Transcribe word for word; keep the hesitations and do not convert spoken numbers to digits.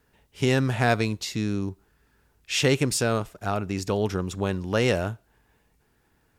him having to shake himself out of these doldrums when Leia